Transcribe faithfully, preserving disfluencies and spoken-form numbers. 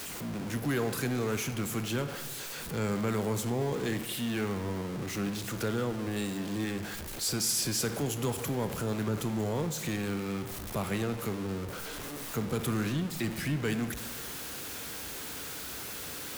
du coup est entraîné dans la chute de Foggia, euh, malheureusement, et qui, euh, je l'ai dit tout à l'heure, mais il est, c'est, c'est sa course de retour après un hématome au rein, ce qui est euh, pas rien comme, euh, comme pathologie. Et puis, bah, il nous...